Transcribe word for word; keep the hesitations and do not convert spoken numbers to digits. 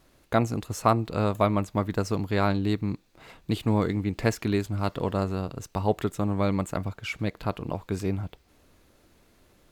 ganz interessant, äh, weil man es mal wieder so im realen Leben nicht nur irgendwie einen Test gelesen hat oder so es behauptet, sondern weil man es einfach geschmeckt hat und auch gesehen hat.